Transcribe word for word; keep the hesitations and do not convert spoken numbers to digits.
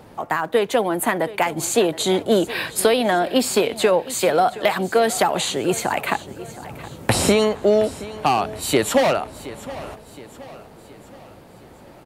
表达对郑文灿的感谢之意，所以呢，一写就写了两个小时，一起来看。新屋啊，写错了。